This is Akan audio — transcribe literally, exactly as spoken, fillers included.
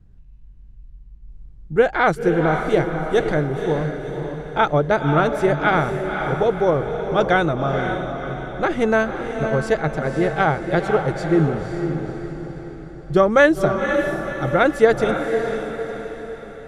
Bre a Stephen Apia yɛ kanifo a ɔda mmeranteɛ a ɔbɔ bɔɔl ma Ghana man na hena na ɔhyɛ atadeɛ a yɛakyerɛ akyire mu. John Mensah, aberanteɛ ten